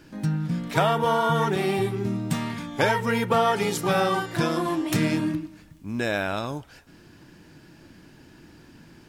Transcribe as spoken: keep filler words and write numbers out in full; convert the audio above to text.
Come on in, everybody's welcome in now.